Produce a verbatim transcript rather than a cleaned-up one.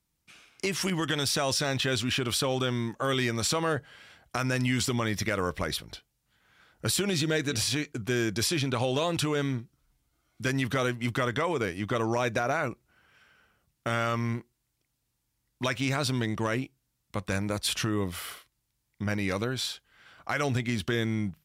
if we were going to sell Sanchez, we should have sold him early in the summer and then used the money to get a replacement. As soon as you made the deci- the decision to hold on to him, then you've got to you've got to go with it. You've got to ride that out. Um, like he hasn't been great, but then that's true of many others. I don't think he's been